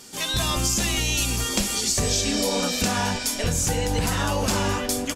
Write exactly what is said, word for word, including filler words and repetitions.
Love scene. She said she wanna fly, and I said how high.